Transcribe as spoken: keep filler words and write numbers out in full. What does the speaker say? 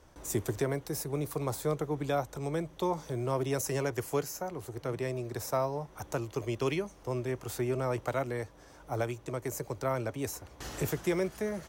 Sí, efectivamente, según información recopilada hasta el momento, no habrían señales de fuerza. Los sujetos habrían ingresado hasta el dormitorio, donde procedieron a dispararle a la víctima que se encontraba en la pieza. Efectivamente,